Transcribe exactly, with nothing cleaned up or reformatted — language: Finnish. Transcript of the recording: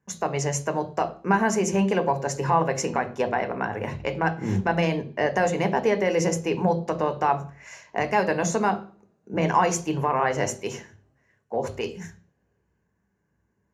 ostamisesta, mutta mähän siis henkilökohtaisesti halveksin kaikkia päivämääriä. Et mä, mm. mä menen täysin epätieteellisesti, mutta tota, käytännössä mä menen aistinvaraisesti kohti